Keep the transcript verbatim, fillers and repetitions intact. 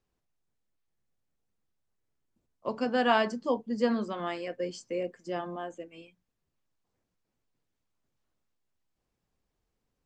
O kadar ağacı toplayacaksın o zaman ya da işte yakacağın malzemeyi.